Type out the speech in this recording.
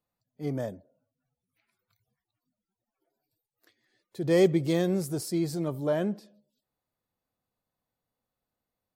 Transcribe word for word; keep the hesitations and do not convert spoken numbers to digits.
Amen. Today begins the season of Lent.